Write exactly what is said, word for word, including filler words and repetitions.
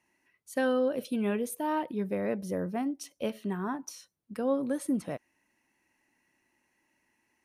So, if you notice that, you're very observant. If not, go listen to it.